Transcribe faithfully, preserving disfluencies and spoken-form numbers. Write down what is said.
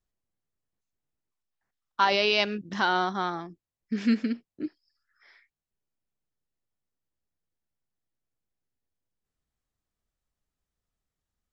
I I am, हाँ हाँ।